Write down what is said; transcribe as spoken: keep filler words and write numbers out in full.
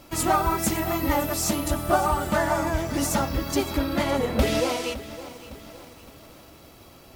These roads here they never seem to fall well. This our predicament and we ain't